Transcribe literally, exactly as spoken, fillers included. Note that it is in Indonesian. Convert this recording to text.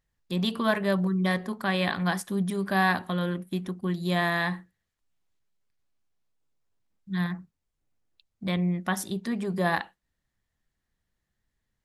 Jadi keluarga Bunda tuh kayak nggak setuju Kak kalau Lutfi itu kuliah. Nah, dan pas itu juga